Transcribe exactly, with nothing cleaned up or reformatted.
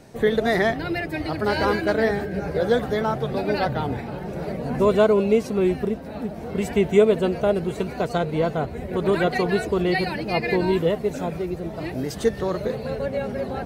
Field में है, अपना काम कर रहे हैं। रिजल्ट देना तो लोगों का काम है। दो हज़ार उन्नीस में विपरीत परिस्थितियों में जनता ने दुष्यंत का साथ दिया था, तो दो हज़ार चौबीस को लेकर आपको उम्मीद है फिर साथ देगी जनता? निश्चित तौर पे